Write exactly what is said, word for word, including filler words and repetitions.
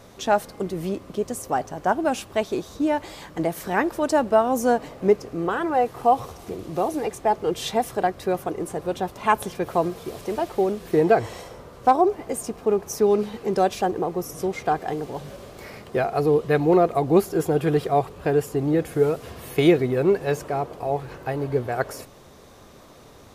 Und wie geht es weiter? Darüber spreche ich hier an der Frankfurter Börse mit Manuel Koch, dem Börsenexperten und Chefredakteur von Inside Wirtschaft. Herzlich willkommen hier auf dem Balkon. Vielen Dank. Warum ist die Produktion in Deutschland im August so stark eingebrochen? Ja, also der Monat August ist natürlich auch prädestiniert für Ferien. Es gab auch einige Werks